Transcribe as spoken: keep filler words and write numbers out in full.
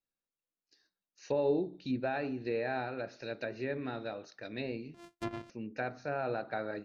Fou qui va idear l'estratagema dels camells per enfrontar-se a la cavallera.